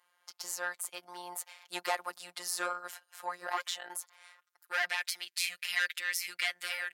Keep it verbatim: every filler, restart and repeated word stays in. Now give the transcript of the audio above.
Desserts, it means you get what you deserve for your actions. We're about to meet two characters who get their